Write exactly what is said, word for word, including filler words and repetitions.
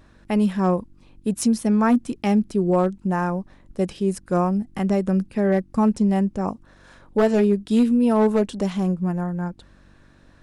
Anyhow, it seems a mighty empty world now that he is gone, and I don't care a continental whether you give me over to the hangman or not.